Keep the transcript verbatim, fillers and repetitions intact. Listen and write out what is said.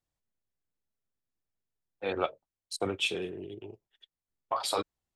إيه لا، ما حصلتش ما حصلتش